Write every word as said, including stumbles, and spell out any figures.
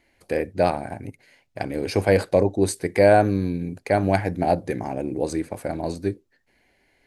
تعدها يعني. يعني شوف هيختاروك وسط كام كام واحد مقدم على الوظيفة، فاهم قصدي؟